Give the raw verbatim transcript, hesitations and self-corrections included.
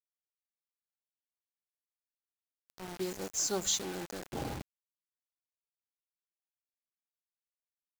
Безотцовщина, да.